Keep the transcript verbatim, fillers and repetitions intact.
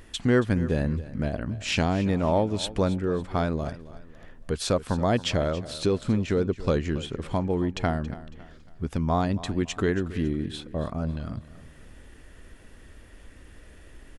Smirven then, madam, shine in all the splendor of high life, but suffer my child still to enjoy the pleasures of humble retirement, with a mind to which greater views are unknown.